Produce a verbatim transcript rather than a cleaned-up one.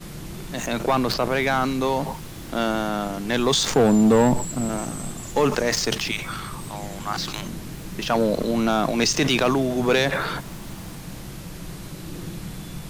eh, quando sta pregando eh, nello sfondo, eh, oltre a esserci una, diciamo un, un'estetica lugubre,